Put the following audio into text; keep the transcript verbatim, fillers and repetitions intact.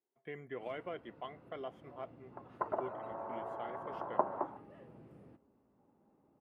Nachdem die Räuber die Bank verlassen hatten, wurde die Polizei verständigt.